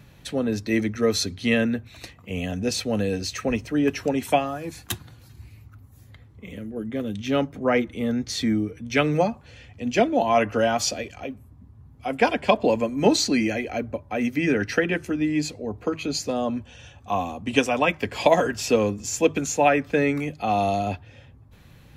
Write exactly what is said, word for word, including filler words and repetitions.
This one is David Gross again, and this one is twenty-three of twenty-five. And we're going to jump right into Jungwoo. And Jungwoo autographs, I, I, I've got a couple of them. Mostly, I, I, I've either traded for these or purchased them uh, because I like the cards. So the slip and slide thing, uh,